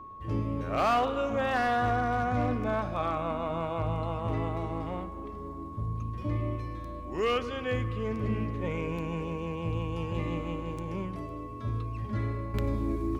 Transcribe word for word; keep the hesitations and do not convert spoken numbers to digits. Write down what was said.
all around my heart was an aching pain.